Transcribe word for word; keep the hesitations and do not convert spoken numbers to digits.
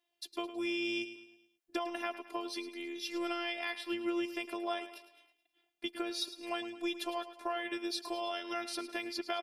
but we don't have opposing views. You and I actually really think alike. Because when we talked prior to this call, I learned some things about